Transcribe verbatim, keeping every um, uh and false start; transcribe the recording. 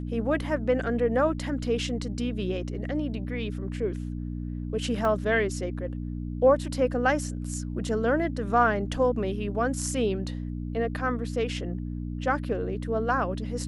he would have been under no temptation to deviate in any degree from truth, which he held very sacred, or to take a license, which a learned divine told me he once seemed, in a conversation, jocularly to allow to his